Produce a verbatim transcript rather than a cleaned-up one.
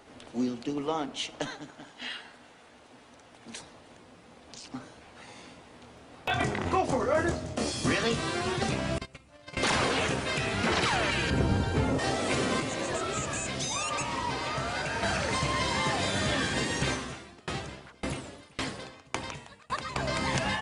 We'll do lunch. Go for it, Ernest. Really?